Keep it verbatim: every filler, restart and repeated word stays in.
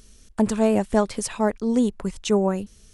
Andrea felt his heart leap with joy.